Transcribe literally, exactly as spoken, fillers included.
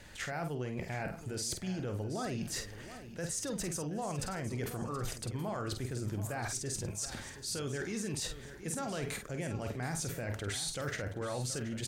traveling at the speed of light, that still takes a long time to get from Earth to Mars because of the vast distance. So there isn't, it's not like, again, like Mass Effect or Star Trek, where all of a sudden you just